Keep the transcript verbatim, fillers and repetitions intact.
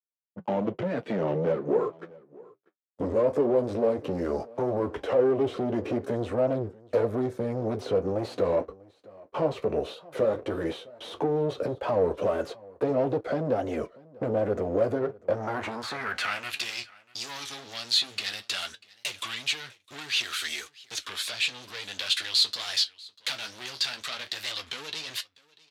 on the Pantheon Network. Without the ones like you, who work tirelessly to keep things running, everything would suddenly stop. Hospitals, factories, schools, and power plants, they all depend on you. No matter the weather, emergency, or time of day, you're the ones who get it done. At Grainger, we're here for you with professional-grade industrial supplies. Count on real-time product availability and